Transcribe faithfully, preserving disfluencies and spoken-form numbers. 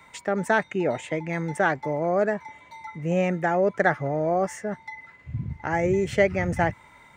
Estamos aqui, ó, chegamos agora, viemos da outra roça, aí chegamos aqui.